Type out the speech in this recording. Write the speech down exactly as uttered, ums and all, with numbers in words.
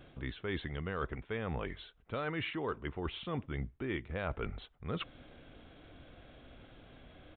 facing American families. Time is short before something big happens, and that's